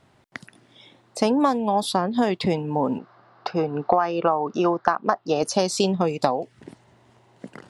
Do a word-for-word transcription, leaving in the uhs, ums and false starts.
請問我想去屯門屯貴路要搭乜嘢車先去到